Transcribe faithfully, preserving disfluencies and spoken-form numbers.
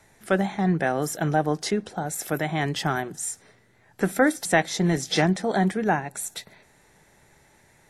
for the handbells and level two plus for the hand chimes. The first section is gentle and relaxed,